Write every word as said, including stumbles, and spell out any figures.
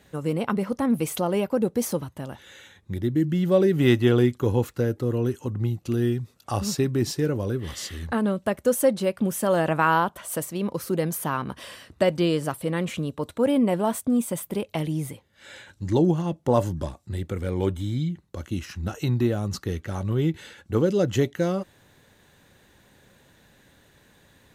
noviny, aby ho tam vyslali jako dopisovatele. Kdyby bývali věděli, koho v této roli odmítli, asi by si rvali vlasy. Ano, takto se Jack musel rvát se svým osudem sám, tedy za finanční podpory nevlastní sestry Elízy. Dlouhá plavba, nejprve lodí, pak již na indiánské kánoji, dovedla Jacka